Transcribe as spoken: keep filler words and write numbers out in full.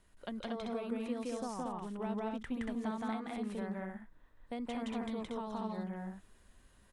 until, until a grain feels soft when rubbed between the thumb and finger, then turn into a colander.